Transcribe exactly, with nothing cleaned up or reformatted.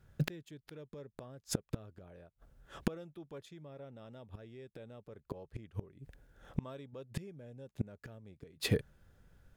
તે ચિત્ર પર પાંચ સપ્તાહ ગાળ્યા, પરંતુ પછી મારા નાના ભાઈએ તેના પર કોફી ઢોળી. મારી બધી મહેનત નકામી ગઈ છે.